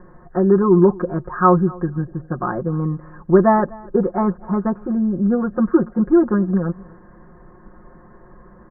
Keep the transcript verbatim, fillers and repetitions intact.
a little look at how his business is surviving and whether it has, has actually yielded some fruits. Imperial joins me on